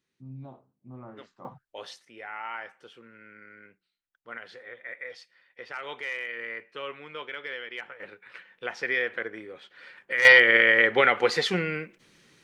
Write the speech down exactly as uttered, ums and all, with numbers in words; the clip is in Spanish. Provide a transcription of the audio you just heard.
No, no lo he No. visto. Hostia, esto es un... Bueno, es, es, es algo que todo el mundo creo que debería ver, la serie de Perdidos. Eh, bueno, pues es un...